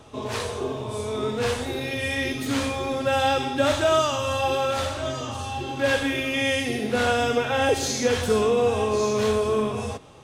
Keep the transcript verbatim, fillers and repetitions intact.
نمیتونم دادا ببینم عشق تو